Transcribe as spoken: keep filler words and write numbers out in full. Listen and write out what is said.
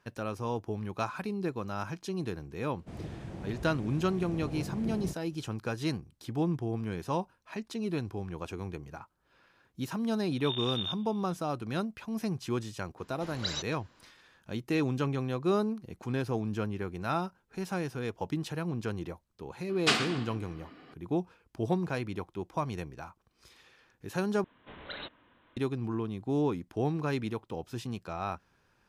따라서 보험료가 할인되거나 할증이 되는데요. 일단 운전 경력이 삼 년이 쌓이기 전까진 기본 보험료에서 할증이 된 보험료가 적용됩니다. 이 삼 년의 이력은 한 번만 쌓아두면 평생 지워지지 않고 따라다니는데요. 이때 운전 경력은 군에서 운전 이력이나 회사에서의 법인 차량 운전 이력, 또 해외에서의 운전 경력, 그리고 보험 가입 이력도 포함이 됩니다. 사연자 이력은 물론이고 이 보험 가입 이력도 없으시니까